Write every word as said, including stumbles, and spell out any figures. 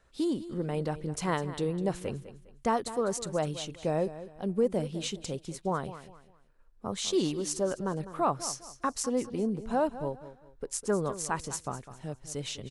He remained up in town doing nothing, doubtful as to where he should go and whither he should take his wife, while she was still at Manor Cross, absolutely in the purple, but still not satisfied with her position.